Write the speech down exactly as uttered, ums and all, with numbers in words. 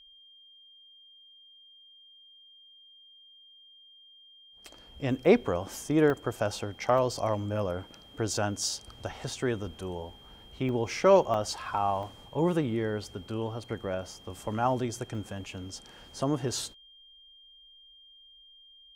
In April, theater professor Charles R. Miller presents The History of the Duel. He will show us how, over the years, the duel has progressed, the formalities, the conventions, some of his